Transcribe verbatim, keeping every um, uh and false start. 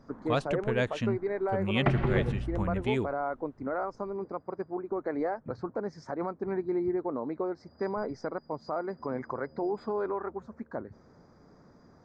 Cluster production, from the enterpriser's point of view. Para continuar avanzando en un transporte público de calidad, resulta necesario mantener el equilibrio económico del sistema y ser responsables con el correcto uso de los recursos fiscales.